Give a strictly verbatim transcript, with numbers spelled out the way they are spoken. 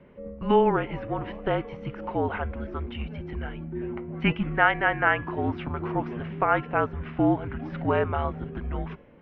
Laura is one of thirty-six call handlers on duty tonight, taking nine nine nine calls from across the five thousand four hundred square miles of the North